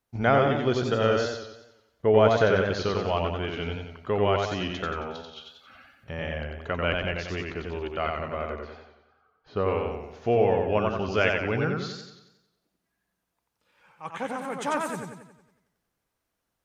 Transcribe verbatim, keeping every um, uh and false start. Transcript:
now that you've listened to us, go watch that episode of WandaVision. Go watch The Eternals. And come back next week because we'll be talking about it. So, for wonderful Zach winners, I'll cut off a Johnson.